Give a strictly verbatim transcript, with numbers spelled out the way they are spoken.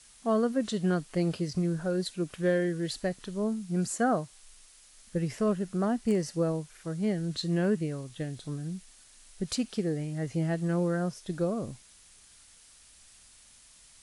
Oliver did not think his new host looked very respectable himself, but he thought it might be as well for him to know the old gentleman, particularly as he had nowhere else to go.